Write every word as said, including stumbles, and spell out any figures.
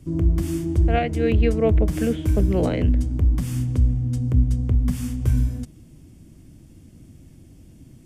Радио Европа Плюс онлайн.